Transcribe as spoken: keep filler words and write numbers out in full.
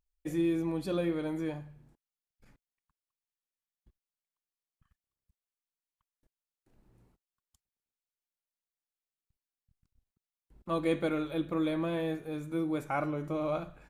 Sí, es mucha la diferencia. Ok, pero el, el problema es, es deshuesarlo y todo, ¿va?